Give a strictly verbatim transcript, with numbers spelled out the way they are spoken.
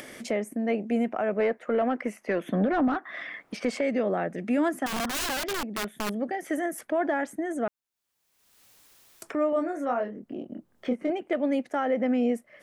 içerisinde binip arabaya turlamak istiyorsundur ama işte şey diyorlardır. Beyoncé nereye gidiyorsunuz? Bugün sizin spor dersiniz var. Provanız var. Kesinlikle bunu iptal edemeyiz.